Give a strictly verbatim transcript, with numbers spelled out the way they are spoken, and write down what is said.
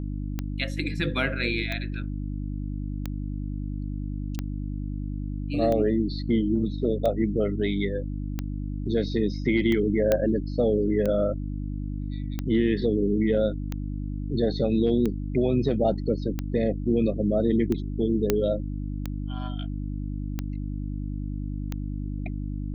कैसे कैसे बढ़ रही है यार ये सब। हाँ भाई, इसकी यूज तो काफी बढ़ रही है, जैसे सीरी हो गया, एलेक्सा हो गया, ये सब हो गया। जैसे हम लोग फोन से बात कर सकते हैं, फोन हमारे लिए कुछ खोल देगा।